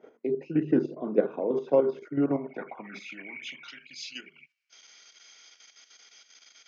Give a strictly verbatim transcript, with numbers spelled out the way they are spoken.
etliches an der Haushaltsführung der Kommission zu kritisieren.